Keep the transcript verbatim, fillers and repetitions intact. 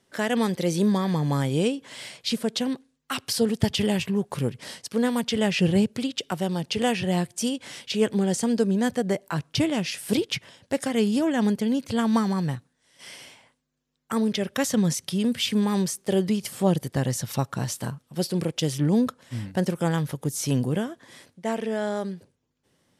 care m-am trezit mama Maiei și făceam absolut aceleași lucruri. Spuneam aceleași replici, aveam aceleași reacții și mă lăsam dominată de aceleași frici pe care eu le-am întâlnit la mama mea. Am încercat să mă schimb și m-am străduit foarte tare să fac asta. A fost un proces lung, mm. pentru că l-am făcut singură, dar uh,